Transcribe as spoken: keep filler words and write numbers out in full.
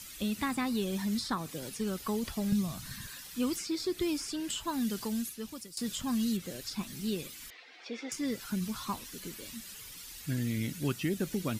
诶，大家也很少的这个沟通了，尤其是对新创的公司或者是创意的产业，其实是很不好的，对不对？嗯，我觉得不管